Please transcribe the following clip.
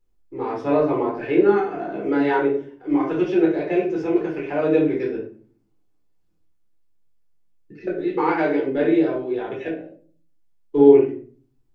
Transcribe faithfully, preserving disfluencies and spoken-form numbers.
مع سلطه مع طحينه. آه، ما يعني ما اعتقدش انك اكلت سمكه في الحلاوه دي قبل كده. بتحب ايه معاها، جمبري او يعني بتحب؟ قول.